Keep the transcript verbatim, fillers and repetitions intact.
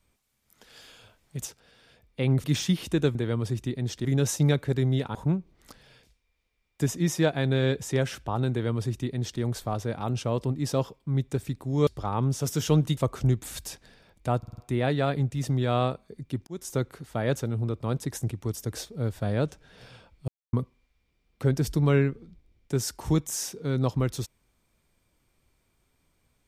Jetzt eng Geschichte, da werden wir sich die Entstehung der Singakademie anschauen. Das ist ja eine sehr spannende, wenn man sich die Entstehungsphase anschaut und ist auch mit der Figur Brahms, hast du schon die verknüpft. Da der ja in diesem Jahr Geburtstag feiert, seinen hundertneunzigsten Geburtstag feiert, könntest du mal das kurz äh, nochmal zusammen